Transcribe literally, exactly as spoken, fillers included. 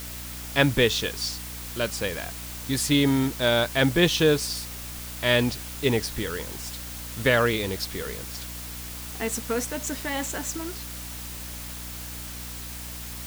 ambitious. Let's say that. You seem uh, ambitious and inexperienced. Very inexperienced. I suppose that's a fair assessment.